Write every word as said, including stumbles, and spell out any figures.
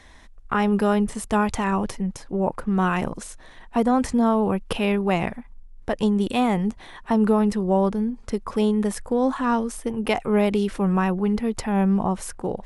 I'm going to start out and walk miles. I don't know or care where. But in the end, I'm going to Walden to clean the schoolhouse and get ready for my winter term of school.